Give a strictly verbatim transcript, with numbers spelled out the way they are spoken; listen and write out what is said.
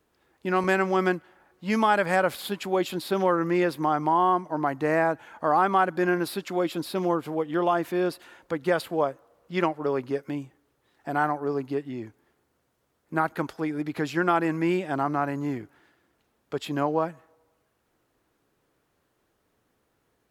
You know, men and women, you might have had a situation similar to me as my mom or my dad, or I might have been in a situation similar to what your life is, but guess what? You don't really get me, and I don't really get you. Not completely, because you're not in me and I'm not in you. But you know what?